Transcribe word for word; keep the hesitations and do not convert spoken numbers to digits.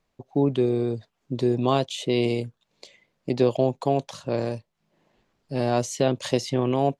beaucoup de, de matchs et, et de rencontres euh, euh, assez impressionnantes